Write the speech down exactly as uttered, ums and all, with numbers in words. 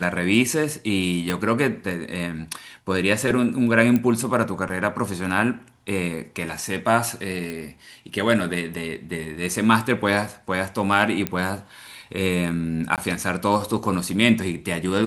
la revises y yo creo que te- eh, podría ser un, un gran impulso para tu carrera profesional, eh, que la sepas, eh, y que bueno, de, de- de- de ese máster puedas, puedas tomar y puedas eh, afianzar todos tus conocimientos y te ayude